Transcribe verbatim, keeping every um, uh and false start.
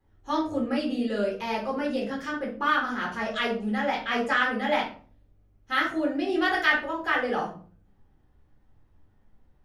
ห้องคุณไม่ดีเลยแอร์ก็ไม่เย็นข้างๆเป็นป้ามหาภัยไออยู่นั่นแหละไอจามอยู่นั่นแหละฮะคุณไม่มีมาตรการป้องกันเลยเหรอ